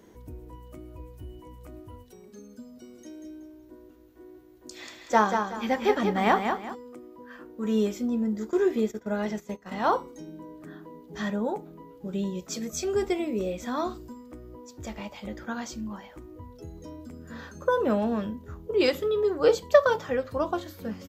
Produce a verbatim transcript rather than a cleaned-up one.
자, 대답해봤나요? 우리 예수님은 누구를 위해서 돌아가셨을까요? 바로 우리 유치부 친구들을 위해서 십자가에 달려 돌아가신 거예요. 그러면 우리 예수님이 왜 십자가에 달려 돌아가셨어야 했어요?